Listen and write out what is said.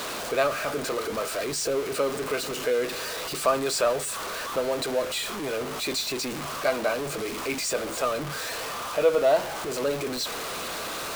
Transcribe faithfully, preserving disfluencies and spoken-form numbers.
without having to look at my face. So if over the Christmas period you find yourself not wanting to watch, you know, Chitty Chitty Bang Bang for the eighty-seventh time, head over there. There's a link in this